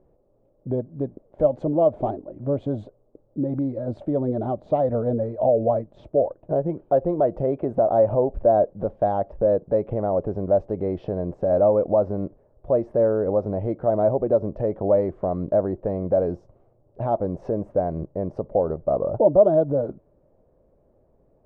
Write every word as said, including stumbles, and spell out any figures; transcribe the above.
that that felt some love finally, versus maybe as feeling an outsider in a all-white sport. I think I think my take is that I hope that the fact that they came out with this investigation and said, oh, it wasn't placed there, it wasn't a hate crime, I hope it doesn't take away from everything that has happened since then in support of Bubba. Well, Bubba had the